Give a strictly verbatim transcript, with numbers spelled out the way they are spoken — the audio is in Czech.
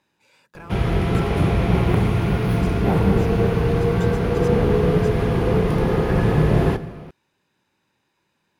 Král...